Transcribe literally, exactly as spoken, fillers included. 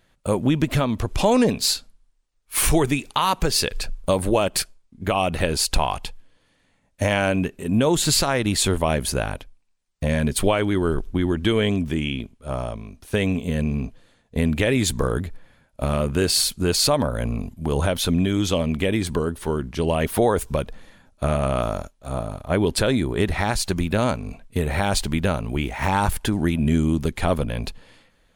uh, we become proponents for the opposite of what God has taught. And no society survives that. And it's why we were we were doing the um, thing in in Gettysburg uh, this this summer, and we'll have some news on Gettysburg for July fourth. But uh, uh, I will tell you, it has to be done. It has to be done. We have to renew the covenant.